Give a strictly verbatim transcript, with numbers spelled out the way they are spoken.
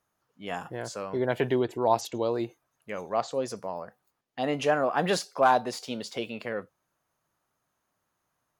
Yeah, yeah. So you're gonna have to do with Ross Dwelley. Yo, Ross Dwelley's a baller. And in general, I'm just glad this team is taking care of